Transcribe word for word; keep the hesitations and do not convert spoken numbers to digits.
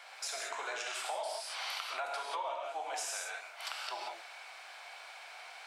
du Collège de France, en attendant un nouveau mécène. Donc,